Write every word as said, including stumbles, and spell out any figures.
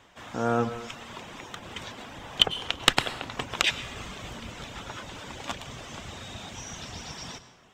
Um,